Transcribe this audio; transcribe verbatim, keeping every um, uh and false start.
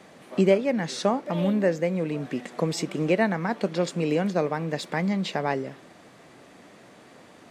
I deien açò amb un desdeny olímpic, com si tingueren a mà tots els milions del Banc d'Espanya en xavalla.